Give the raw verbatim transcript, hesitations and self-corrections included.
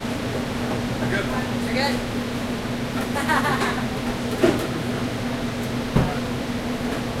Good. Good.